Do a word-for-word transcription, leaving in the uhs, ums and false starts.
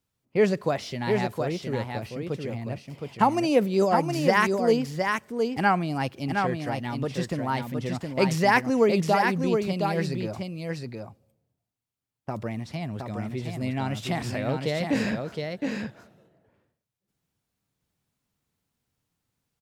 Here's a question I Here's have a question for you. I have for you. Put your hand up. How many of you are exactly, exactly, and I don't mean like in church right now, but just in life in general, exactly where you thought you'd be ten years ago? Ten years ago. Thought Brandon's hand was going up. He's just leaning on his chest. Like, okay, okay.